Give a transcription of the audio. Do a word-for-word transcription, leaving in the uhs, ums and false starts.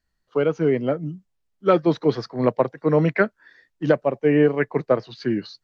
Fuera se ven la- las dos cosas, como la parte económica y la parte de recortar subsidios.